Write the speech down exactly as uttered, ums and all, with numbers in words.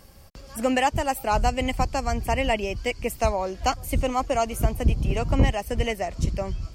Sgomberata la strada, venne fatto avanzare l'ariete, che stavolta si fermò però a distanza di tiro come il resto dell'esercito.